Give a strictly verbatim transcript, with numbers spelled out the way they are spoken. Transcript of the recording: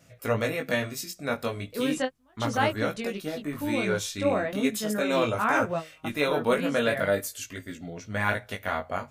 τρομερή επένδυση στην ατομική μακροβιότητα και επιβίωση. Και γιατί σας τα λέω όλα αυτά? Γιατί εγώ μπορεί να μελέταγα έτσι τους πληθυσμούς με αρ και κάπα,